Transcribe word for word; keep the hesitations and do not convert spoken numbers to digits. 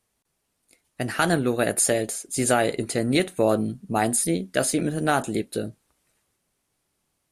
Wenn Hannelore erzählt, sie sei interniert worden, meint sie, dass sie im Internat lebte.